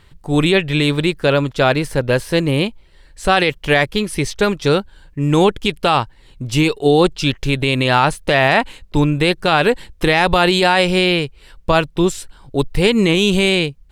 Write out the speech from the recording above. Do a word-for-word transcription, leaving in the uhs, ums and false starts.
Courier delivery कर्मचारी सदस्य ने साढ़े ट्रैकिंग सिस्टम च नोट कीता जे ओह् चिट्ठी देने आस्तै तुं'दे घर त्रै बारी आए हे पर तुस उत्थै नेईं हे।